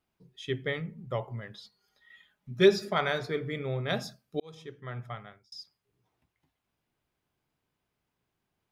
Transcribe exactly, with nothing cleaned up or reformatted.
shipping documents. This finance will be known as post shipment finance.